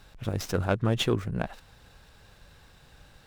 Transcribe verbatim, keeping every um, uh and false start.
but I still had my children left.